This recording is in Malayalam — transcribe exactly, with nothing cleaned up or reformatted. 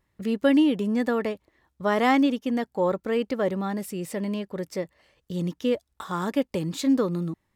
വിപണി ഇടിഞ്ഞതോടെ വരാനിരിക്കുന്ന കോർപ്പറേറ്റ് വരുമാന സീസണിനെക്കുറിച്ച് എനിക്ക് ആകെ ടെൻഷൻ തോന്നുന്നു.